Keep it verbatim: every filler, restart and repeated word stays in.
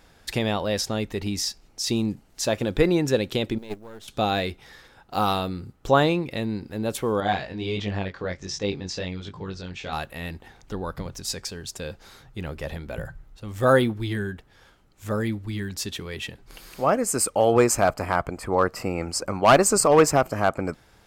It came out last night that he's seen second opinions and it can't be made worse by um, playing, and, and that's where we're at. And the agent had to correct his statement saying it was a cortisone shot, and they're working with the Sixers to, you know, get him better. So very weird, very weird situation. Why does this always have to happen to our teams, and why does this always have to happen to